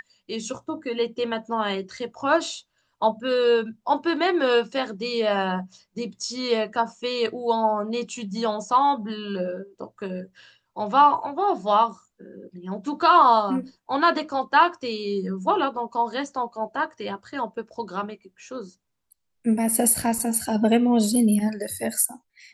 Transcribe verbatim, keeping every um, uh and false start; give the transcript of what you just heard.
Et surtout que l'été maintenant est très proche, on peut, on peut même euh, faire des, euh, des petits euh, cafés où on étudie ensemble. euh, donc, euh, on va, on va en voir. Euh, mais en tout cas, euh, on a des contacts et voilà, donc on reste en contact et après, on peut programmer quelque chose. Bah, ça sera, ça sera vraiment génial de faire ça.